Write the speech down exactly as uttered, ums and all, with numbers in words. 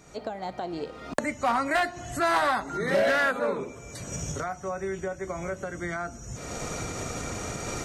करण्यात आली आहे। काँग्रेसचा राष्ट्रवादी विद्यार्थी काँग्रेस तर्फे आज